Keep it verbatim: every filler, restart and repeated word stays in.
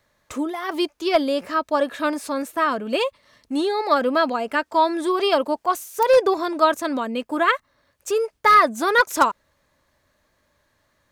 ठुला वित्तीय लेखापरीक्षण संस्थाहरूले नियमहरूमा भएका कमजोरीहरूको कसरी दोहन गर्छन् भन्ने कुरा चिन्ताजनक छ।